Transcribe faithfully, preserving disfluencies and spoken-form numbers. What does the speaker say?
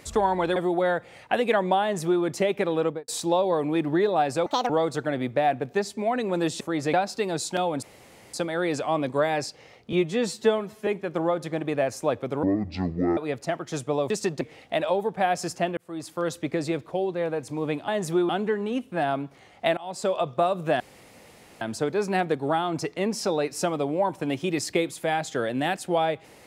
storm where they're everywhere. I think in our minds we would take it a little bit slower and we'd realize, okay, the roads are going to be bad. But this morning when there's freezing, dusting of snow and some areas on the grass, you just don't think that the roads are going to be that slick. But the roads are wet. We have temperatures below just a, and overpasses tend to freeze first because you have cold air that's moving underneath them and also above them. So it doesn't have the ground to insulate some of the warmth and the heat escapes faster. And that's why